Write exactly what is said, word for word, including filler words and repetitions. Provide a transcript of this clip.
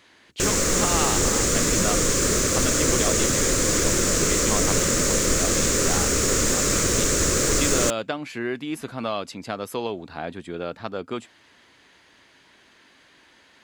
就怕很觉得他们并不了解这个足球，也希望他们能够去了解一下啊这个电影。我记得当时第一次看到请洽的 solo 舞台，就觉得他的歌曲